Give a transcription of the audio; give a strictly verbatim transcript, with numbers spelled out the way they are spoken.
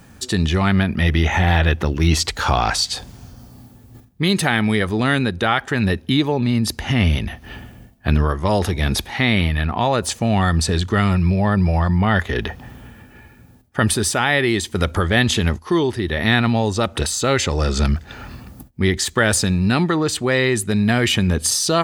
enjoyment may be had at the least cost. Meantime, we have learned the doctrine that evil means pain, and the revolt against pain in all its forms has grown more and more marked. From societies for the prevention of cruelty to animals up to socialism, we express in numberless ways the notion that suffering